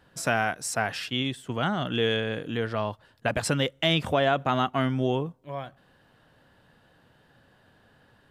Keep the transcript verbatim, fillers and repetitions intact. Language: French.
Ça, ça a chié souvent, le, le genre, la personne est incroyable pendant un mois. Ouais.